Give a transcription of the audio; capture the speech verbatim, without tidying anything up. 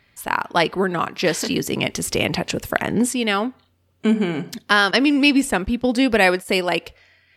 that. Like, we're not just using it to stay in touch with friends, you know? Mm-hmm. Um, I mean, maybe some people do, but I would say like